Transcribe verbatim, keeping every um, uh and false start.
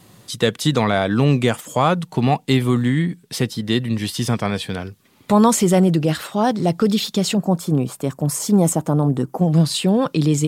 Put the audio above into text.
Petit à petit, dans la longue guerre froide, comment évolue cette idée d'une justice internationale ? Pendant ces années de guerre froide, la codification continue. C'est-à-dire qu'on signe un certain nombre de conventions et les